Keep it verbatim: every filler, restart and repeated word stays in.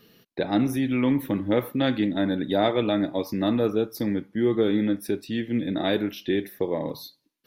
Der Ansiedelung von Höffner ging eine jahrelange Auseinandersetzung mit Bürgerinitiativen in Eidelstedt voraus.